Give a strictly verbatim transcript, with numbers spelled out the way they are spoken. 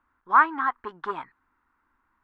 Why not begin?